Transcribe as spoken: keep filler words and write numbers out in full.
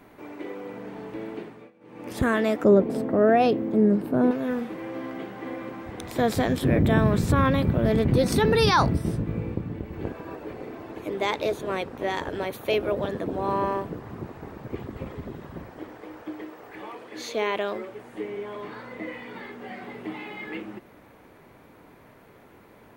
Sonic looks great in the photo. So since we're done with Sonic, we're gonna do somebody else. And that is my my favorite one of them all. Shadow.